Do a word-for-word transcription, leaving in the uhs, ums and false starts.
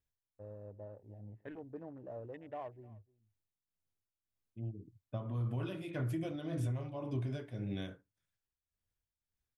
آه، ب- يعني الفيلم بينهم الاولاني ده عظيم. مم. طب بقول لك ايه، كان في برنامج زمان برضو كده، كان